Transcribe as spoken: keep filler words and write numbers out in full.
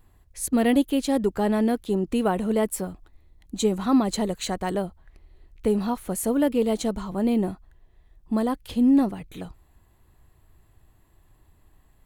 स्मरणिकेच्या दुकानानं किंमती वाढवल्याचं जेव्हा माझ्या लक्षात आलं तेव्हा फसवलं गेल्याच्या भावनेनं मला खिन्न वाटलं.